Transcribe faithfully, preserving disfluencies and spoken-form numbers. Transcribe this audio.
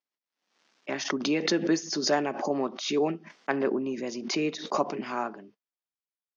Er studierte bis zu seiner Promotion an der Universität Kopenhagen.